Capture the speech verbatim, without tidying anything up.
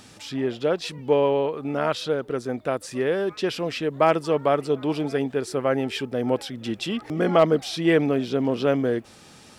przyjeżdżać, bo nasze prezentacje cieszą się bardzo, bardzo dużym zainteresowaniem wśród najmłodszych dzieci. My mamy przyjemność, że możemy